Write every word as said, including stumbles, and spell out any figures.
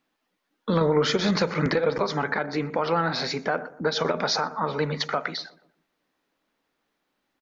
L'evolució sense fronteres dels mercats imposa la necessitat de sobrepassar els límits propis.